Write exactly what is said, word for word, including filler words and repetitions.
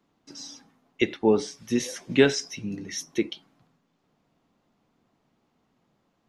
It was disgustingly sticky.